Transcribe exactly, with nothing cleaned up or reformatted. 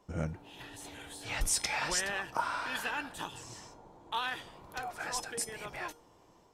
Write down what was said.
hören. Jetzt gehörst du. Ah. Du wärst uns nie mehr